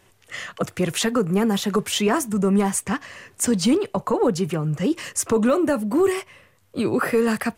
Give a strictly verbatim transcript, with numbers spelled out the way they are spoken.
Od pierwszego dnia naszego przyjazdu do miasta co dzień około dziewiątej spogląda w górę i uchyla kapelusz.